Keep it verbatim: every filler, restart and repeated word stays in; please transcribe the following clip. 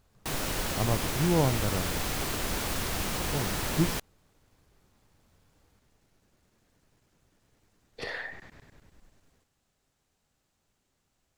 아마 그리워한다라는 어, 그...